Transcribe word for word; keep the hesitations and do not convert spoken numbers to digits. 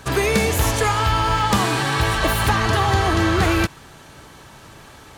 Be strong if I don't make